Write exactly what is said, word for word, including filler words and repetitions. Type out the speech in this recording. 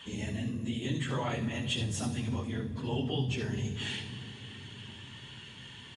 And in the intro, I mentioned something about your global journey.